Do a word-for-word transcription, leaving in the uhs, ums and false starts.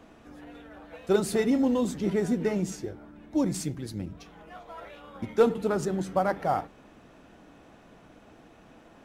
Transferimos-nos de residência, pura e simplesmente. E tanto trazemos para cá